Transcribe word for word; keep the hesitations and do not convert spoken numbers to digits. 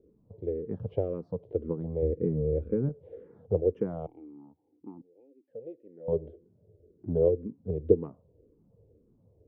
לאיך אפשר לעשות את הדברים אחרת, למרות שהמהדורה הראשונית היא מאוד מאוד דומה.